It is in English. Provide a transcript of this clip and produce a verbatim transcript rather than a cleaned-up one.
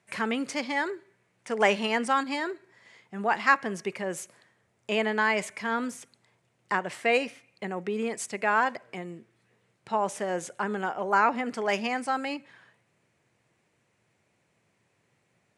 coming to him to lay hands on him. And what happens? Because Ananias comes out of faith and obedience to God, and Paul says, I'm going to allow him to lay hands on me.